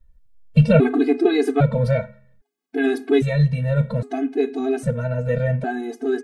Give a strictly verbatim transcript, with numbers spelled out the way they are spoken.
Y claro, la colegiatura ya se paga como sea. Pero después ya el dinero constante de todas las semanas de renta de esto, de